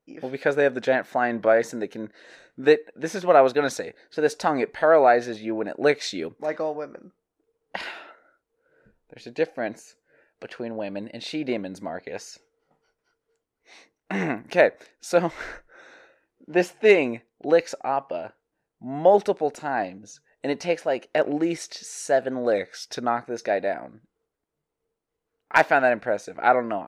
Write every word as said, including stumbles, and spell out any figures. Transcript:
Well, because they have the giant flying bison that can... That This is what I was going to say. So this tongue, it paralyzes you when it licks you. Like all women. There's a difference between women and she-demons, Marcus. Okay, so this thing licks Appa multiple times, and it takes like at least seven licks to knock this guy down. I found that impressive. I don't know.